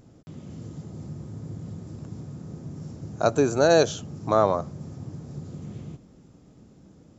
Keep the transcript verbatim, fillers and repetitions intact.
а ты знаешь мама